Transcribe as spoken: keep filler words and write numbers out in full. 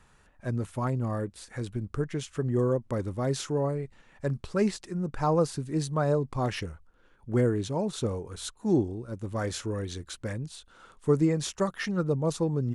and the fine arts has been purchased from Europe by the Viceroy and placed in the palace of Ismail Pasha, where is also a school at the Viceroy's expense for the instruction of the Mussulman